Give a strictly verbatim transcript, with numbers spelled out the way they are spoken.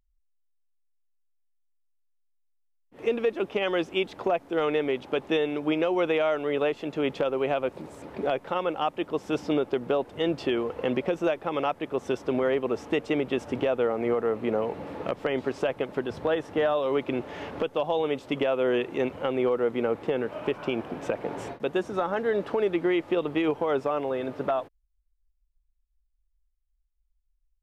Individual cameras each collect their own image, but then we know where they are in relation to each other. We have a, a common optical system that they're built into, and because of that common optical system, we're able to stitch images together on the order of, you know, a frame per second for display scale, or we can put the whole image together in, on the order of, you know, ten or fifteen seconds. But this is a one hundred twenty degree field of view horizontally, and it's about